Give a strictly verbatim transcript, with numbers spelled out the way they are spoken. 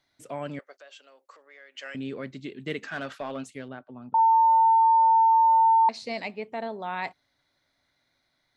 on your professional career journey, or did you did it kind of fall into your lap along the question? I get that a lot.